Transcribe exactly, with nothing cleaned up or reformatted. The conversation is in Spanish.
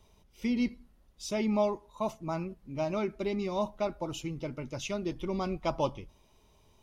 Philip Seymour Hoffman ganó el premio Oscar por su interpretación de Truman Capote.